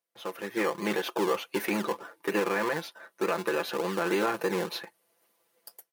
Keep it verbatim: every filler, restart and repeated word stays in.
ofreció mil escudos y cinco trirremes durante la Segunda Liga Ateniense.